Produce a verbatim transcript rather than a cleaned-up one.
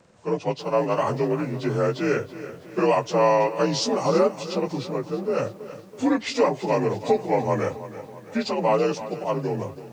그럼 저 차랑 나랑 안전거리를 유지해야지. 그리고 앞차가 있으면 안 해? 뒷차가 조심할 텐데 불을 켜지 않고 가면 펑크만 가네. 뒷차가 만약에 속도 빠르게 오면